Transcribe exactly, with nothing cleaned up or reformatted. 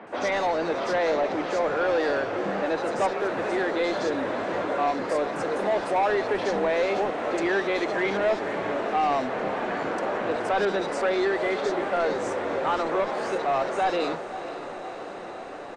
channel in the tray like we showed earlier, and it's a subsurface irrigation. Um, so it's, it's the most water efficient way to irrigate a green roof. Um, it's better than spray irrigation because on a roof uh, setting,